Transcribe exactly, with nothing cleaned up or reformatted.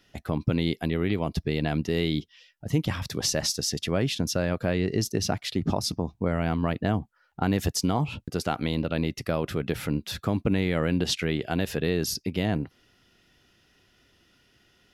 a company and you really want to be an M D, I think you have to assess the situation and say, okay, is this actually possible where I am right now? And if it's not, does that mean that I need to go to a different company or industry? And if it is, again,